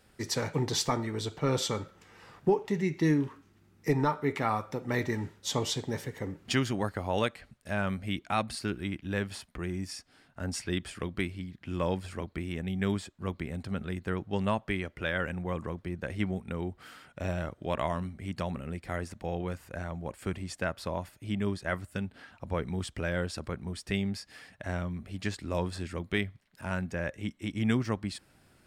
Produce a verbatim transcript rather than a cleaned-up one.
to understand you as a person. What did he do in that regard that made him so significant? Joe's a workaholic. Um, he absolutely lives, breathes and sleeps rugby. He loves rugby and he knows rugby intimately. There will not be a player in world rugby that he won't know uh, what arm he dominantly carries the ball with, um, what foot he steps off. He knows everything about most players, about most teams. Um, he just loves his rugby, and uh, he, he knows rugby